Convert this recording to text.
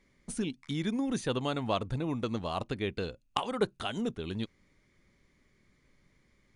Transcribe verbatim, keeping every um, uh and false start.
ഗ്യാസിൽ ഇരുന്നൂറ് ശതമാനം വർധനവുണ്ടെന്ന് വാർത്ത കേട്ട് അവരുടെ കണ്ണ് തെളിഞ്ഞു.